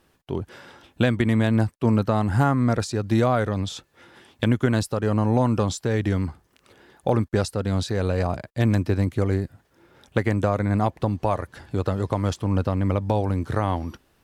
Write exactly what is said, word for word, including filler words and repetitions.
muuttui. Lempinimenä tunnetaan Hammers ja The Irons ja nykyinen stadion on London Stadium, Olympiastadion siellä ja ennen tietenkin oli legendaarinen Upton Park, jota, joka myös tunnetaan nimellä Bowling Ground.